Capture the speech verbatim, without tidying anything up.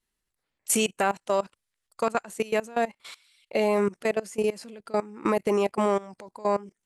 citas, todas cosas así, ya sabes. Em, pero sí, eso es lo que me tenía como un poco